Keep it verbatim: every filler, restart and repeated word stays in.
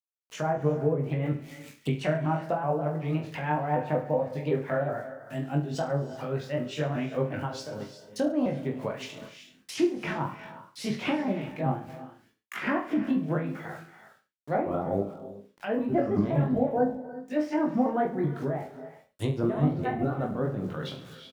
tried to avoid him. Deterred my style, leveraging his power as her fault to give her an undesirable post and showing open hostility. So let me ask you a question. She's a cop. She's carrying a gun. How can he rape her? Right? Well, I mean, this sounds more like this sounds more like regret. He's a man. He's not a birthing person.